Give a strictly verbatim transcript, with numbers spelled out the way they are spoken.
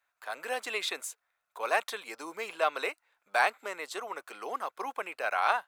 Congratulations! Collateral எதுவுமே இல்லாமலே bank manager உனக்கு லோன் அப்ரூவ் பண்ணிட்டாரா?